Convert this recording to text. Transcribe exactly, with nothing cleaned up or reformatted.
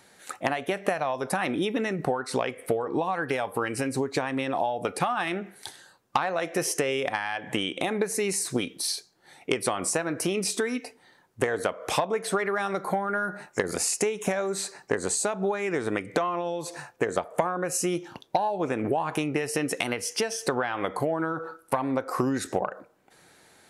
And I get that all the time. Even in ports like Fort Lauderdale, for instance, which I'm in all the time, I like to stay at the Embassy Suites. It's on seventeenth street. There's a Publix right around the corner. There's a steakhouse. There's a Subway. There's a McDonald's. There's a pharmacy, all within walking distance, and it's just around the corner from the cruise port.